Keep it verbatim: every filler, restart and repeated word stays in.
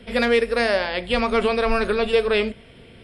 ஏற்கனவே இருக்கிற ஐக்கிய மக்கள் சுதந்திர முன்னணி கிளிநொச்சியில் இருக்கிற எம்